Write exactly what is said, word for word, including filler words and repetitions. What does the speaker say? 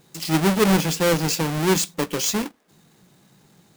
Distribuido en los estados de San Luis Potosí,